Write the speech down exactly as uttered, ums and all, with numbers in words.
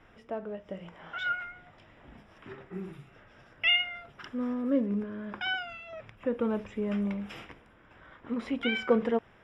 Tak veterináři. No, my víme, že je to nepříjemný. Musíte zkontrolovat.